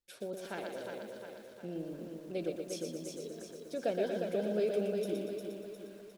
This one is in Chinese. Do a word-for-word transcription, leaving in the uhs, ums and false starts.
出彩的，嗯，那种情节，就感觉很中规中矩。